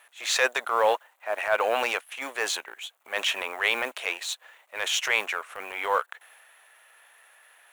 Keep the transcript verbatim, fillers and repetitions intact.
She said the girl had had only a few visitors, mentioning Raymond Case and a stranger from New York.